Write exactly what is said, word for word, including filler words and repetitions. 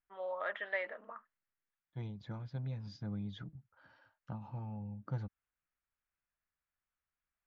模之类的吗？对，主要是面试为主，然后各种